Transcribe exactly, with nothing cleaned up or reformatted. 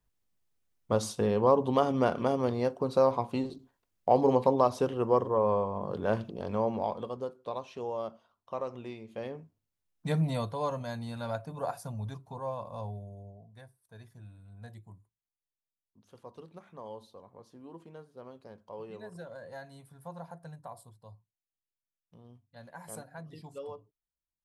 بس برضه مهما مهما يكن سامح حفيظ عمره ما طلع سر بره الاهلي. يعني هو مع- لغايه دلوقتي متعرفش هو خرج ليه، فاهم؟ يا ابني يعتبر يعني انا بعتبره احسن مدير كرة او جه في تاريخ النادي كله. في فترتنا احنا اه الصراحه، بس بيقولوا في ناس زمان كانت قويه وفي ناس برضه. يعني في الفترة حتى اللي انت عصرتها، مم. يعني يعني احسن حد الخطيب شفته. دوت.